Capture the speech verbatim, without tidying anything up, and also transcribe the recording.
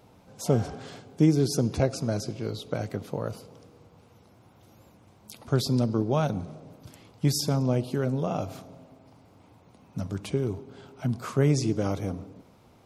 So these are some text messages back and forth. Person number one, you sound like you're in love. Number two, I'm crazy about him.